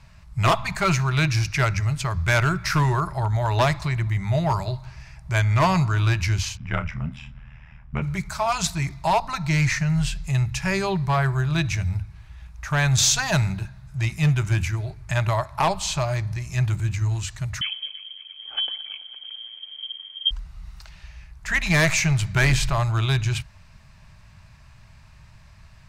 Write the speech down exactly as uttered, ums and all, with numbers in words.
Not because religious judgments are better, truer, or more likely to be moral than non-religious judgments, but because the obligations entailed by religion transcend the individual and are outside the individual's control. Treating actions based on religious